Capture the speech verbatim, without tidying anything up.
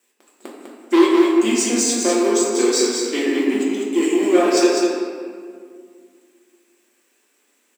Wegen dieses Verlustes geben wichtige Hinweise